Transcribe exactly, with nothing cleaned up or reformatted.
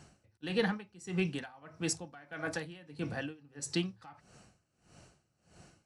सकते हैं, लेकिन हमें किसी भी गिरावट पे इसको बाय करना चाहिए। देखिए वैल्यू इन्वेस्टिंग काफी